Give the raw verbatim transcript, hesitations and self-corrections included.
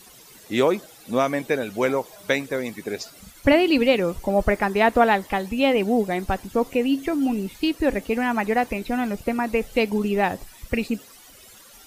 Y hoy, nuevamente en el vuelo veinte veintitrés. Freddy Libreros, como precandidato a la alcaldía de Buga, enfatizó que dicho municipio requiere una mayor atención en los temas de seguridad, principalmente